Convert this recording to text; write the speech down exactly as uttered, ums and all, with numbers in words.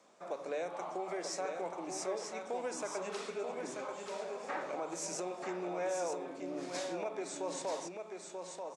com o atleta, conversar com a comissão e conversar com a diretoria do clube. É uma decisão que não é uma pessoa só, uma pessoa só.